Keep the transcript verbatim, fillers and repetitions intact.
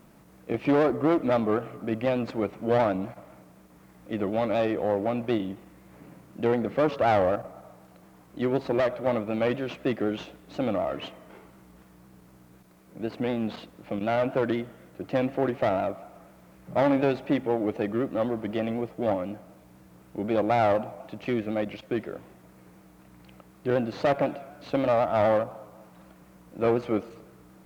If your group number begins with one, either one A or one B, during the first hour, you will select one of the major speakers' seminars. This means from nine thirty to ten forty-five, only those people with a group number beginning with one will be allowed to choose a major speaker. During the second seminar hour, those with